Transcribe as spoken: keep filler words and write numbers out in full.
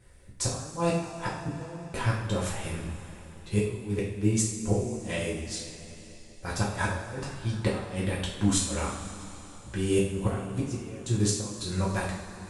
Time I had no account of him, till within these four days, that I heard he died at Bussorah, being Grand Vizier to the Sultan of that